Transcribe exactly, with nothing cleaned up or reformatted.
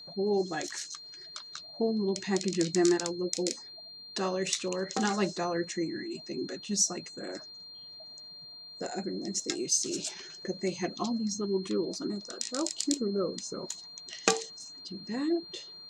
whole like whole little package of them at a local dollar store. Not like Dollar Tree or anything, but just like the the other ones that you see. But they had all these little jewels, and I thought, how cute are those? So do that.